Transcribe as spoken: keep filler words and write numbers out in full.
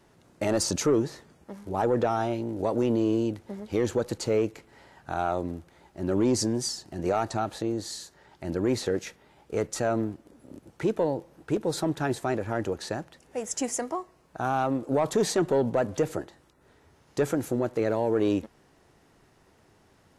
And it's the truth, mm-hmm. why we're dying, what we need, mm-hmm. here's what to take, um, and the reasons, and the autopsies, and the research. It, um, people, people sometimes find it hard to accept. Wait, it's too simple? Um, well, too simple, but different. Different from what they had already